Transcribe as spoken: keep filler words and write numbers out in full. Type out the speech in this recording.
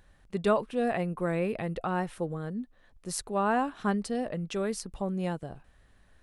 The doctor and Grey and I for one, the squire, Hunter, and Joyce upon the other.